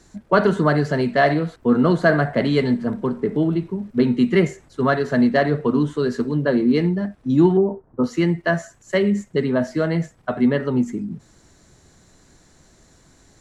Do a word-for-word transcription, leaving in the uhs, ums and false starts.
cuatro sumarios sanitarios por no usar mascarilla en el transporte público, veintitrés sumarios sanitarios por uso de segunda vivienda y hubo doscientas seis derivaciones a primer domicilio.